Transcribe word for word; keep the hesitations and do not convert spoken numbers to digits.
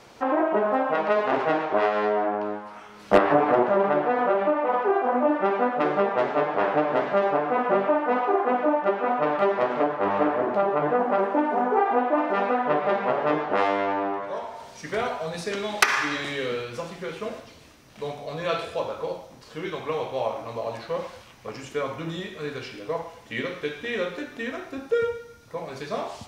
Super, on essaie maintenant des euh, articulations. Donc on est à trois, d'accord? Très bien, donc là on va pouvoir l'embarras du choix. On va juste faire deux liés, un détaché, d'accord? D'accord, on essaie ça.